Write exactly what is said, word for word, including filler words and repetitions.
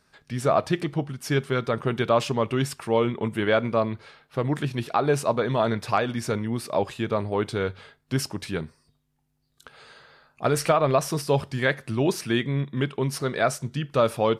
dieser Artikel publiziert wird, dann könnt ihr da schon mal durchscrollen und wir werden dann vermutlich nicht alles, aber immer einen Teil dieser News auch hier dann heute diskutieren. Alles klar, dann lasst uns doch direkt loslegen mit unserem ersten Deep Dive heute.